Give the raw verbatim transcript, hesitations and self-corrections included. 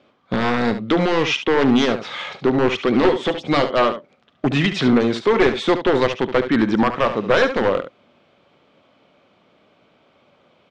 Думаю, что нет. Думаю, что... Ну, собственно, удивительная история. Все то, за что топили демократы до этого,